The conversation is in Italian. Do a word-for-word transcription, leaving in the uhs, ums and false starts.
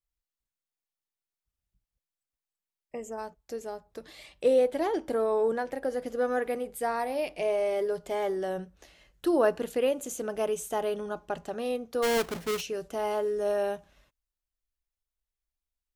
Esatto, esatto. E tra l'altro un'altra cosa che dobbiamo organizzare è l'hotel. Tu hai preferenze se magari stare in un appartamento, preferisci hotel?